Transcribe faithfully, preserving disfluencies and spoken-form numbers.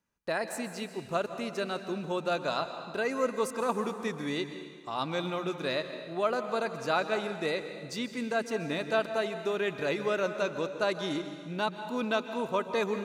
Taxi jeep ಭರ್ತಿ ಜನ ತುಂಬ ಹೋದಾಗ ಡ್ರೈವರ್ಗೋಸ್ಕರ ಹುಡುಕ್ತಿದ್ವಿ. ಆಮೇಲ್ ನೋಡುದ್ರೆ ಒಳಗ್ ಬರಕ್ ಜಾಗ ಇಲ್ದೆ ಜೀಪಿಂದಾಚೆ ನೇತಾಡ್ತಾ ಇದ್ದೋರೇ ಡ್ರೈವರ್ ಅಂತ ಗೊತ್ತಾಗಿ ನಕ್ಕು ನಕ್ಕು ಹೊಟ್ಟೆ ಹುಣ್ಣು